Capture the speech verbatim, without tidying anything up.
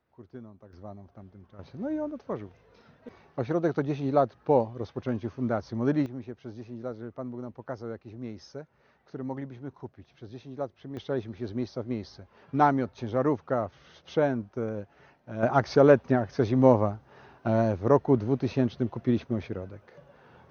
kurtyną tak zwaną w tamtym czasie. No i on otworzył. Ośrodek to dziesięć lat po rozpoczęciu fundacji. Modliliśmy się przez dziesięć lat, żeby Pan Bóg nam pokazał jakieś miejsce, które moglibyśmy kupić. Przez dziesięć lat przemieszczaliśmy się z miejsca w miejsce. Namiot, ciężarówka, sprzęt, akcja letnia, akcja zimowa. W roku dwutysięcznym kupiliśmy ośrodek.